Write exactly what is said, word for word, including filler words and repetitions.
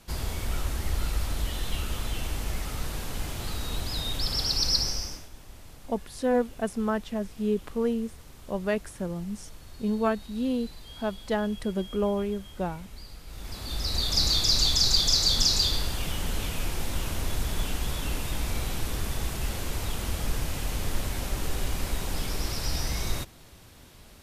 Observe as much as ye please of excellence in what ye have done to the glory of God.